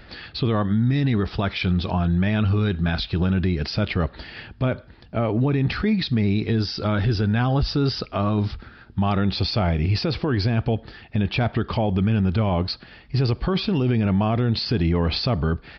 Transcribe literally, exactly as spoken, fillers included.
So there are many reflections on manhood, masculinity, et cetera. But uh, what intrigues me is uh, his analysis of modern society. He says, for example, in a chapter called The Men and the Dogs, he says, a person living in a modern city or a suburb